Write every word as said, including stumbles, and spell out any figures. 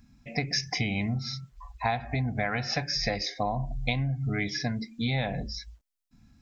Athletics teams have been very successful in recent years.